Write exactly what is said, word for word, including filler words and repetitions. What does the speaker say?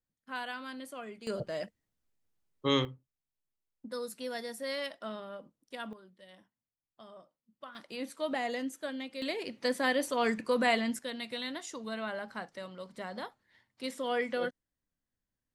खारा माने सॉल्टी होता है। हम्म। तो उसकी वजह से अ, क्या बोलते हैं, अ, पा- इसको बैलेंस करने के लिए, इतने सारे सॉल्ट को बैलेंस करने के लिए ना शुगर वाला खाते हैं हम लोग ज्यादा, कि सॉल्ट और